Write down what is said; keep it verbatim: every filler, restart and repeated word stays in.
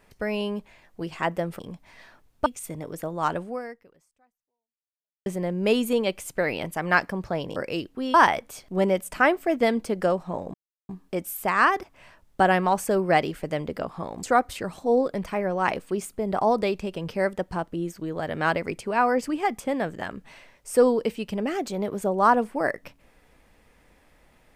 spring. We had them for weeks and it was a lot of work. It was It was an amazing experience. I'm not complaining for eight weeks. But when it's time for them to go home, it's sad, but I'm also ready for them to go home. It disrupts your whole entire life. We spend all day taking care of the puppies. We let them out every two hours. We had ten of them. So if you can imagine, it was a lot of work.